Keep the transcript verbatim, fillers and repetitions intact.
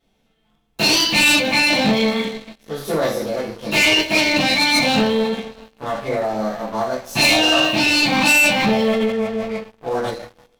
There's two ways to get it. You can come up here above it, or